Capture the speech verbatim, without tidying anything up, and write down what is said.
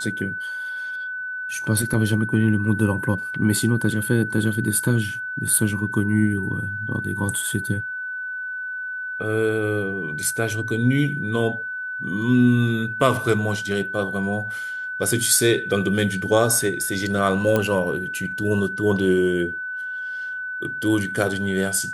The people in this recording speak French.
C'est que je pensais que t'avais jamais connu le monde de l'emploi. Mais sinon, t'as déjà fait, t'as déjà fait des stages, des stages reconnus ou euh, dans des grandes sociétés. Euh, des stages reconnus? Non, Hmm, pas vraiment, je dirais pas vraiment. Parce que tu sais, dans le domaine du droit, c'est, c'est généralement genre, tu tournes autour de, autour du cadre universitaire.